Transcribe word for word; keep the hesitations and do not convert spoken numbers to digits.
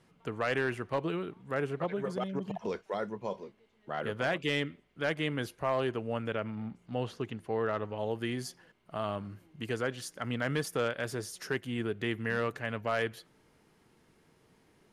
the Riders Republic. Riders Republic. Ride, Ride Republic. Ride Republic. Ride yeah, Republic. that game. That game is probably the one that I'm most looking forward out of all of these, um, because I just, I mean, I miss the S S Tricky, the Dave Mirra kind of vibes.